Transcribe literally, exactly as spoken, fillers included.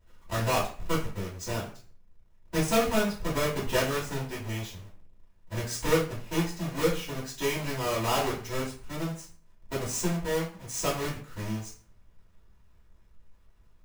are not perfectly exempt. They sometimes provoke a generous indignation, and extort the hasty wish of exchanging our elaborate jurisprudence for the simple and summary decrees